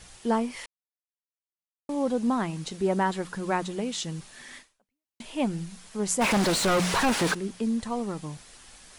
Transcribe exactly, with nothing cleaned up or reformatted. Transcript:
Life, a well-ordered mind should be a matter of congratulation, appeared to him for a second or so perfectly intolerable.